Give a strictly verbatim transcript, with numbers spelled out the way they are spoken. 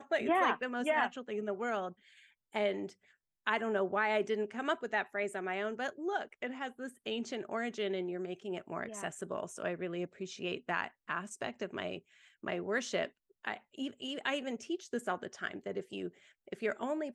Like, yeah, it's like the most yeah. natural thing in the world. And I don't know why I didn't come up with that phrase on my own, but look, it has this ancient origin and you're making it more yeah. accessible. So I really appreciate that aspect of my, my worship. I, I even teach this all the time, that if you, if you're only